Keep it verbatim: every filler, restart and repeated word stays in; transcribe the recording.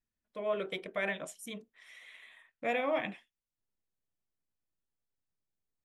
todo lo que hay que pagar en la oficina. Pero bueno,